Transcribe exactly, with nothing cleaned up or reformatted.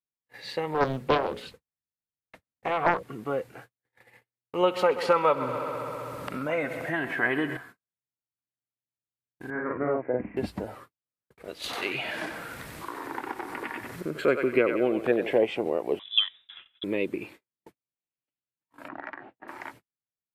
some of them bulged out, but it looks like some of them may have penetrated. And I don't know if that's just a... Let's see. Looks like we got one penetration where it was maybe.